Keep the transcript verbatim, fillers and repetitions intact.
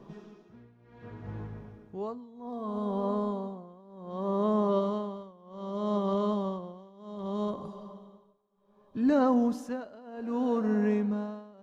والله لو سألوا الرمال